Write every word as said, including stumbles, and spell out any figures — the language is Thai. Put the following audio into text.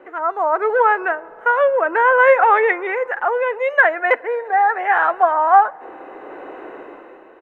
หาหมอทุกวันน่ะถ้าหัวหน้าไล่ออกอย่างนี้จะเอาเงินที่ไหนไปให้แม่ไปหาหมอ